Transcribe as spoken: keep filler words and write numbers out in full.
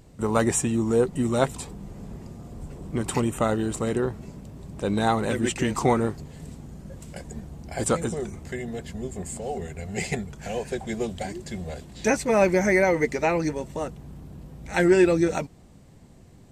the legacy you live you left, you know, twenty-five years later, that now in every street corner. I think we're pretty much moving forward. I mean, I don't think we look back too much. That's why I've been hanging out with Rick, because I don't give a fuck. I really don't give a